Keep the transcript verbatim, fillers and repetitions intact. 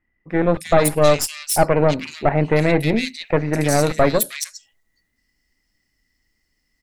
Que los paisas, ah, perdón, la gente de Medellín, que así se le llaman a los paisas,